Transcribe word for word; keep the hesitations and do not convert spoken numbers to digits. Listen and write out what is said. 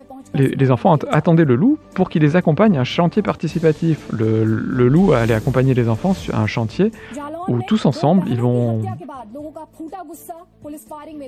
Les, les enfants attendaient le loup pour qu'il les accompagne à un chantier participatif. Le, le loup allait accompagner les enfants sur un chantier où tous ensemble, ils vont